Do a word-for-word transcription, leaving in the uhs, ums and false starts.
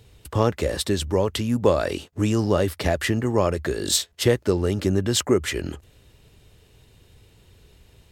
Podcast is brought to you by Real Life Captioned Eroticas. Check the link in the description.